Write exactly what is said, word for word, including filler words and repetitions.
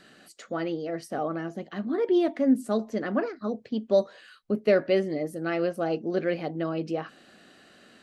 twenty or so. And I was like, I want to be a consultant. I want to help people with their business. And I was like, literally had no idea